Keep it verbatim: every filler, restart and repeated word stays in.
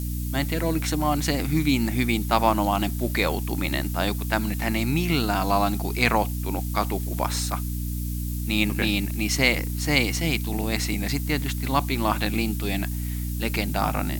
Mä en tiedä, oliko se vaan se hyvin, hyvin tavanomainen pukeutuminen tai joku tämmöinen, että hän ei millään lailla niin kuin erottunut katukuvassa. Niin, okay. niin, niin se, se, ei, se ei tullut esiin. Ja sitten tietysti Lapinlahden lintujen legendaarinen